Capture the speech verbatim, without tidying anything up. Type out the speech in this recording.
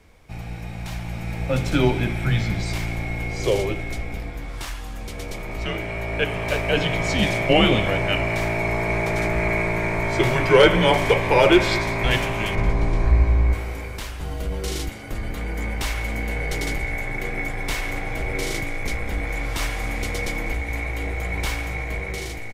until it freezes solid. So as you can see, it's boiling right now. So we're driving off the hottest nitrogen.